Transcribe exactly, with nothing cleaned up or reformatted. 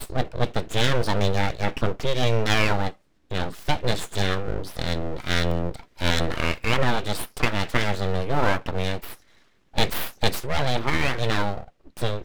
with, with the gyms, I mean, you're, you're competing now with, you know, fitness gyms, and, and, and I, I know just ten tires in New York, I mean, it's, it's, it's really hard, you know, to,